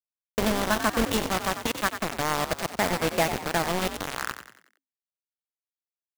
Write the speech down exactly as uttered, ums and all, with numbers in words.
เป็นยังไงบ้างคะคุณอีฟพอที่พักของเราประทับใจในบริการของเราบ้างไหมคะ